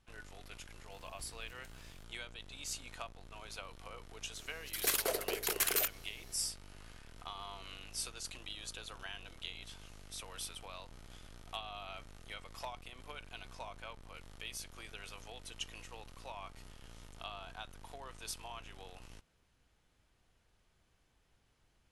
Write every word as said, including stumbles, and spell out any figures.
voltage controlled oscillator, you have a D C coupled noise output, which is very useful for making random gates. Um, so this can be used as a random gate source as well. Uh, you have a clock input and a clock output. Basically, there's a voltage controlled clock uh, at the core of this module